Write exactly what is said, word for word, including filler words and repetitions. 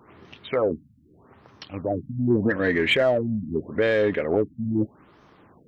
So, I'm getting ready to go shower, go to bed, got to work.